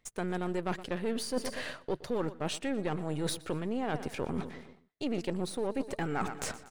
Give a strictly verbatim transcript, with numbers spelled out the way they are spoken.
mellan det vackra huset och torparstugan hon just promenerat ifrån, i vilken hon sovit en natt.